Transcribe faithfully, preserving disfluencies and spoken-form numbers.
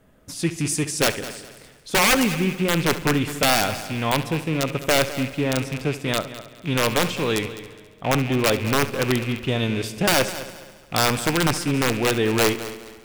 sixty-six seconds. So all these V P Ns are pretty fast. You know, I'm testing out the fast V P Ns. I'm testing out, you know, eventually I want to do like most every V P N in this test. Um, so we're going to see you know, where they rate.